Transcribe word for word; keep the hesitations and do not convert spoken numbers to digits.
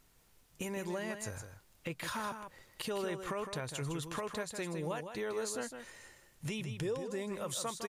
In Atlanta, a cop killed a protester who was protesting what, dear listener? The building of something